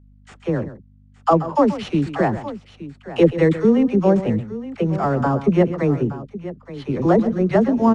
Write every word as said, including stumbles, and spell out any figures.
scared. Of course she's stressed. If they're truly divorcing, things are about to get crazy. She allegedly doesn't want